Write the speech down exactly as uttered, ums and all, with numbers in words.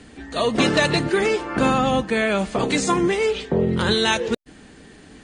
Go get that degree, go girl, focus on me. Unlock